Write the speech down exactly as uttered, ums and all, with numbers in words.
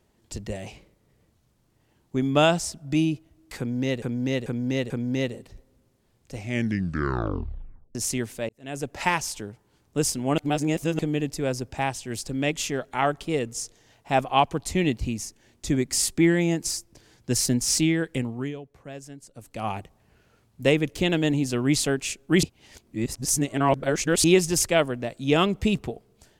today. We must be committed, committed, committed, committed to handing down sincere faith. And as a pastor, listen, one of the things I'm committed to as a pastor is to make sure our kids have opportunities to experience the sincere and real presence of God. David Kinnaman, he's a research, he has discovered that young people